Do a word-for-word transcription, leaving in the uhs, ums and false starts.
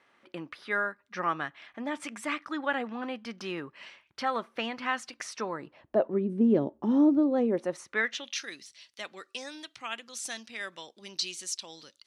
in pure drama. And that's exactly what I wanted to do. Tell a fantastic story, but reveal all the layers of spiritual truth that were in the prodigal son parable when Jesus told it.